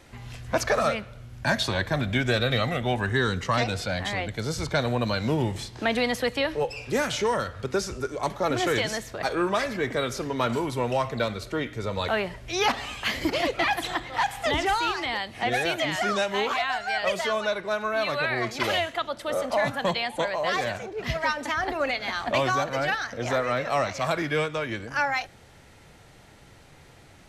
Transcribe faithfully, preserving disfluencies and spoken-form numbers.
That's kind of, actually, I kind of do that anyway. I'm going to go over here and try okay. this, actually, right. because this is kind of one of my moves. Am I doing this with you? Well, yeah, sure. But this is, I'm kind of show you. This, this way. It reminds me of kind of some of my moves when I'm walking down the street, because I'm like, oh, yeah. Yeah. that's, that's the I've job. seen that. I've yeah. seen that. You've seen that move? I have, yeah. I was showing that at Glamorama a couple weeks ago. You put in a couple twists and turns on the dance floor with that. Oh, yeah. I've seen people around town doing it now. They oh, call is that it right? the John. Is yeah, that right? All right, so how do you do it, though? You do. All right.